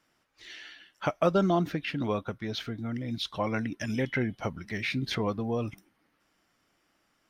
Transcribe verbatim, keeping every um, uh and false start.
Her other non-fiction work appears frequently in scholarly and literary publications throughout the world.